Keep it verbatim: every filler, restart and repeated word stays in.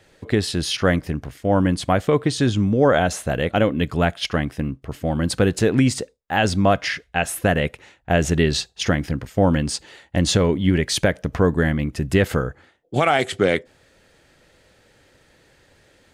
Focus is strength and performance. My focus is more aesthetic. I don't neglect strength and performance, but it's at least as much aesthetic as it is strength and performance. And so you would expect the programming to differ. What I expect